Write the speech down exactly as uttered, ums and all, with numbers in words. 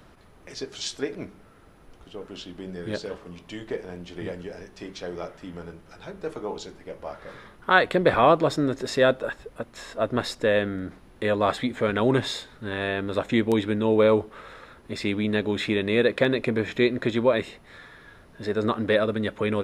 Is it frustrating? Because obviously being there yep. yourself, when you do get an injury yep. and, you, and it takes out that team, and, and how difficult is it to get back in? Ah, it can be hard. Listen, to say I'd, I'd, I'd missed um, air last week for an illness. Um, there's a few boys we know well. You see wee niggles here and there. It can it can be frustrating because you want to. I say there's nothing better than when you're playing all